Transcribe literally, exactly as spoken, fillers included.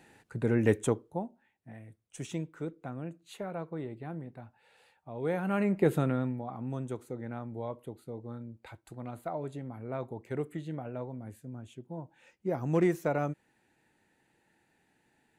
그들을 내쫓고 주신 그 땅을 취하라고 얘기합니다. 왜 하나님께서는 뭐 암몬 족속이나 모압 족속은 다투거나 싸우지 말라고, 괴롭히지 말라고 말씀하시고 이 아모리 사람